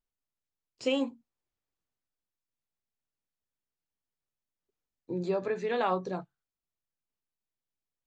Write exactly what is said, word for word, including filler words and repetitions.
Sí, yo prefiero la otra.